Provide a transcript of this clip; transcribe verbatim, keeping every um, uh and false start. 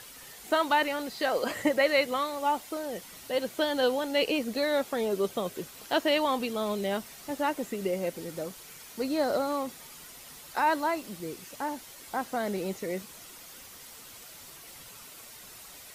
somebody on the show. They they long lost son. They the son of one of their ex-girlfriends or something. I said it won't be long now. I said I can see that happening though. But yeah, um, I like this. I I find it interesting.